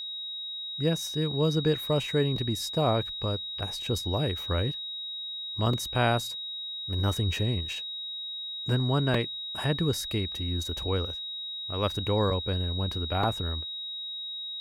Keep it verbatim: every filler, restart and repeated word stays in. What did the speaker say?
Yes, it was a bit frustrating to be stuck, but that's just life, right? Months passed, and nothing changed. Then one night, I had to escape to use the toilet. I left the door open and went to the bathroom.